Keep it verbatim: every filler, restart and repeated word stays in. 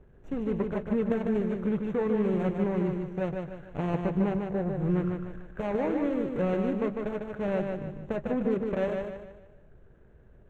либо как недавно заключенные одной из подмосковных колоний, либо как сотрудник проекта